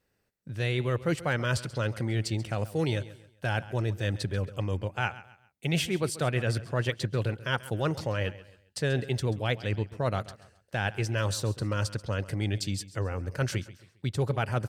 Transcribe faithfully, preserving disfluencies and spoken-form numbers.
They were approached by a master plan community in California that wanted them to build a mobile app. Initially, what started as a project to build an app for one client turned into a white label product that is now sold to master plan communities around the country. We talk about how the